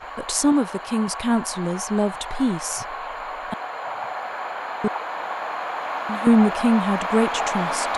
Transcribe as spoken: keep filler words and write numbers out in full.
But some of the king's councillors loved peace, in whom the king had great trust.